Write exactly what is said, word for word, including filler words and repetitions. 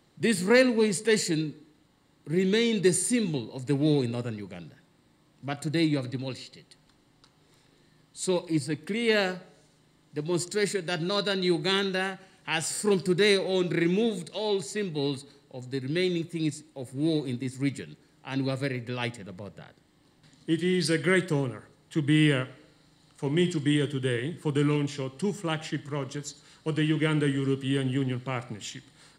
This railway station remained the symbol of the war in northern Uganda. But today you have demolished it. So it's a clear demonstration that northern Uganda has from today on removed all symbols of the remaining things of war in this region. And we are very delighted about that. It is a great honor to be here, for me to be here today for the launch of two flagship projects of the Uganda-European Union Partnership,